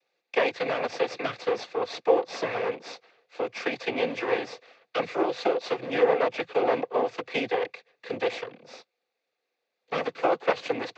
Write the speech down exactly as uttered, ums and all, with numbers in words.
Gait analysis matters for sports science, for treating injuries, and for all sorts of neurological and orthopedic conditions. Now, the core question this